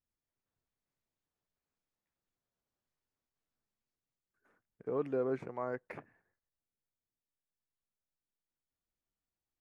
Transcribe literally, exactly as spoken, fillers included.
يقول لي يا باشا معاك.